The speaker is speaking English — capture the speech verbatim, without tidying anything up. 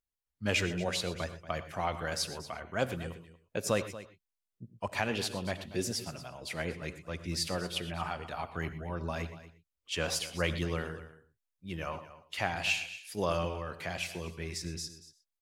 measuring more so by, by progress or by revenue. It's like, well, kind of just going back to business fundamentals, right? Like, like these startups are now having to operate more like just regular, you know, cash flow or cash flow basis.